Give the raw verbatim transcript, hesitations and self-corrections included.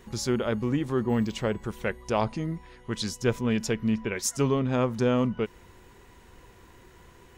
episode, I believe we're going to try to perfect docking, which is definitely a technique that I still don't have down, but